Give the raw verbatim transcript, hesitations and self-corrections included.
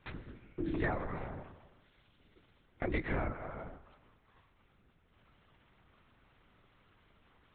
iar, adică